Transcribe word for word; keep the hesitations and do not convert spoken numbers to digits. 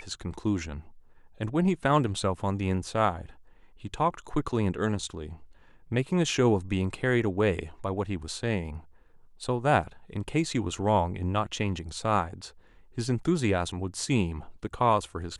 his conclusion, and when he found himself on the inside, he talked quickly and earnestly, making a show of being carried away by what he was saying, so that, in case he was wrong in not changing sides, his enthusiasm would seem the cause for his